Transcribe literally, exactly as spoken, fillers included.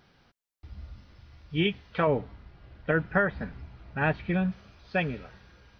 Yik-to, third person, masculine, singular.